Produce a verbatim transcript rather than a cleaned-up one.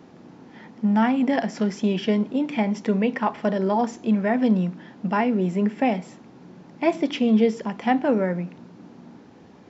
Neither association intends to make up for the loss in revenue by raising fares, as the changes are temporary.